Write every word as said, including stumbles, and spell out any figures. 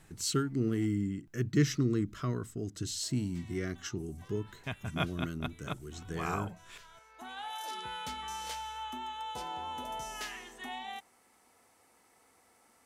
It's certainly additionally powerful to see the actual Book of Mormon that was there. Wow.